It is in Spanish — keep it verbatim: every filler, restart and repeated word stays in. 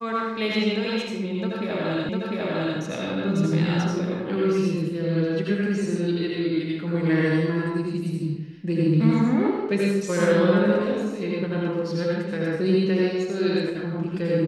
por leyendo y escribiendo que hablando, que hablando, o sea, no se me da súper. Uy, sí, sí, a ver, yo creo que es el, el- como el área más difícil de inglés. Ujú. Pues por ahora, pues, eh, con la profesora que está escrita y eso debe estar complicado.